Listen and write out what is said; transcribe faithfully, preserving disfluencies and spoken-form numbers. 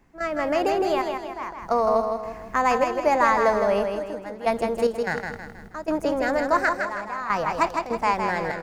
ไม่มันไม่ได้เรียนแบบเอออะไรไม่มีเวลาเลยมันเรียนจริงๆอ่ะเอาจริงๆนะมันก็หาเวลาได้อะถ้าแค่เป็นแฟนมัน